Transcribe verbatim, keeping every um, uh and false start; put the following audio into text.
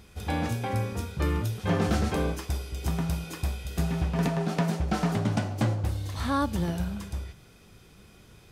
Pablo.